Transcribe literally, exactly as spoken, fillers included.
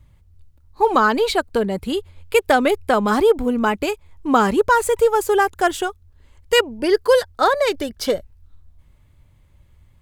હું માની શકતો નથી કે તમે તમારી ભૂલ માટે મારી પાસેથી વસૂલાત કરશો. તે બિલકુલ અનૈતિક છે.